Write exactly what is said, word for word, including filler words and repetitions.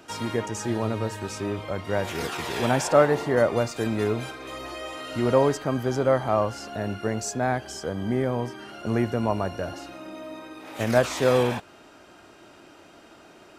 You get to see one of us receive a graduate degree. When I started here at Western U, you would always come visit our house and bring snacks and meals and leave them on my desk. And that showed